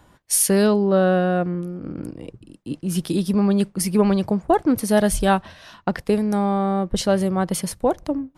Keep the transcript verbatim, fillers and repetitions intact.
сил, з якими мені, з якими мені комфортно. Це зараз я активно почала займатися спортом.